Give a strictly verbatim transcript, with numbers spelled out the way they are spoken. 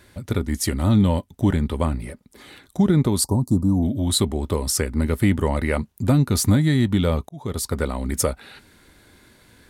Tradicionalno kurentovanje. Kurentov skok je bil v soboto sedmega februarja, dan kasneje je bila kuharska delavnica.